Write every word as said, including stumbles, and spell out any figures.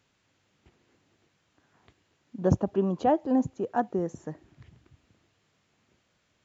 достопримечательности одессы